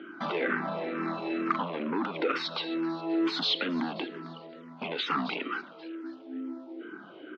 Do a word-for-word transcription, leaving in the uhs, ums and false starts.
There, on a mote of dust, suspended in a sunbeam.